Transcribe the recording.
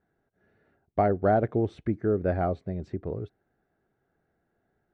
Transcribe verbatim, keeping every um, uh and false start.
by radical Speaker of the House Nancy Pelosi.